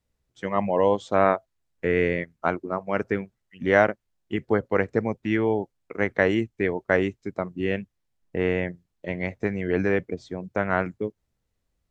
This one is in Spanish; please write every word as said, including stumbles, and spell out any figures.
decepción amorosa, eh, alguna muerte de un familiar, y pues por este motivo recaíste o caíste también eh, en este nivel de depresión tan alto.